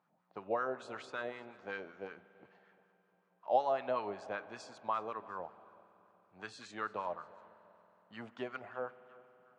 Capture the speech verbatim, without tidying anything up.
the words they're saying, the, the, all I know is that this is my little girl. This is your daughter. You've given her